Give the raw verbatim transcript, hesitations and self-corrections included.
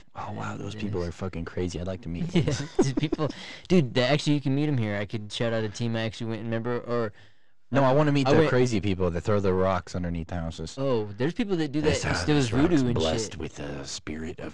Oh wow, those people are fucking crazy. I'd like to meet them. Yeah, people, dude. The, actually, you can meet them here. I could shout out a team I actually went and remember. Or no, uh, I want to meet the crazy people that throw the rocks underneath houses. Oh, there's people that do that. This, uh, there was voodoo and blessed shit. With the spirit of